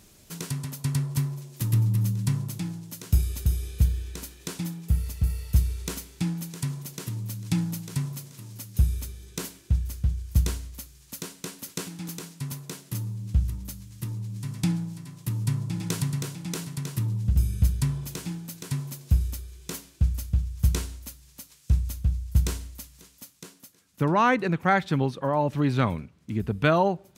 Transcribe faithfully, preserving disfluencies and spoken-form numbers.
The ride and the crash cymbals are all three zone. You get the bell,